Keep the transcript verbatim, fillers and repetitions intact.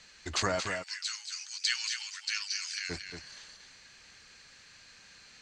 The crap.